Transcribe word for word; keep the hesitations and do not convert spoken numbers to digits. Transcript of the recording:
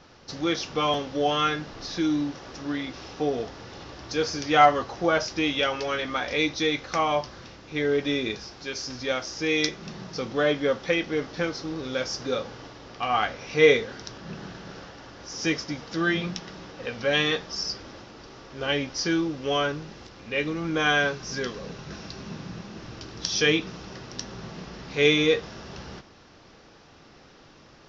Wishbone one, two, three, four. Just as y'all requested, y'all wanted my A J call. Here it is, just as y'all said. So grab your paper and pencil and let's go. Alright, hair. sixty-three, advance. ninety-two, one, negative nine, zero. Shape, head,